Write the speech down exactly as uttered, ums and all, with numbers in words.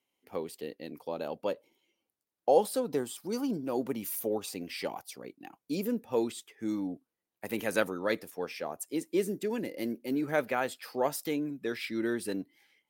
post in Claudel, but also there's really nobody forcing shots right now. Even Post, who I think has every right to force shots, is, isn't doing it. And and you have guys trusting their shooters. And